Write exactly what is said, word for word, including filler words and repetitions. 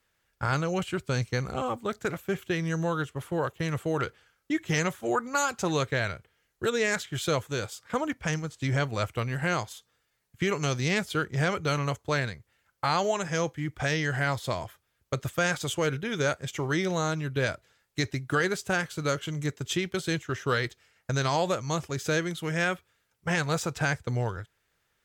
I know what you're thinking. Oh, I've looked at a fifteen year mortgage before. I can't afford it. You can't afford not to look at it. Really ask yourself this. How many payments do you have left on your house? If you don't know the answer, you haven't done enough planning. I want to help you pay your house off, but the fastest way to do that is to realign your debt, get the greatest tax deduction, get the cheapest interest rate, and then all that monthly savings we have, man, let's attack the mortgage.